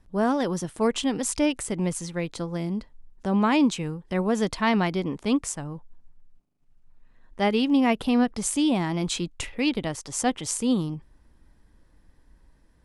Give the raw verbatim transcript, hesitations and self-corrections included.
"Well, it was a fortunate mistake," said Missus Rachel Lynde. "Though, mind you, there was a time I didn't think so. That evening I came up to see Anne, and she treated us to such a scene."